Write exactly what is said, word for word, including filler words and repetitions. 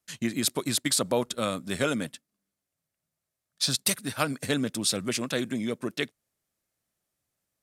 He, he, sp- he speaks about uh, the helmet. He says, take the hel- helmet to salvation. What are you doing? You are protected.